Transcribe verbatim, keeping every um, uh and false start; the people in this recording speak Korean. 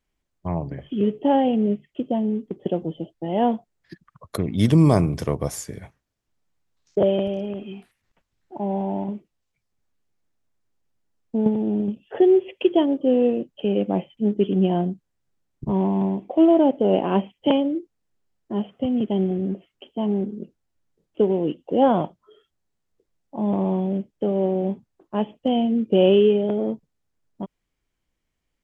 아, 네. 혹시 유타에 있는 스키장도 들어보셨어요? 그 이름만 들어봤어요. 네. 어, 음, 큰 스키장들 이렇게 말씀드리면, 어, 콜로라도의 아스펜, 아스펜이라는 스키장도 있고요. 어, 또, 아스펜, 베일,